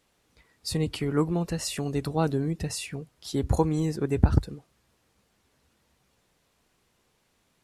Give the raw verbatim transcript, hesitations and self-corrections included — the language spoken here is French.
Ce n'est que l'augmentation des droits de mutation qui est promise aux départements.